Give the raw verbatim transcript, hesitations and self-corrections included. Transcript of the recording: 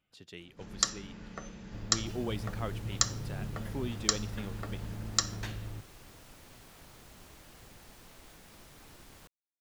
strategy. Obviously, we always encourage people to, before you do anything or commit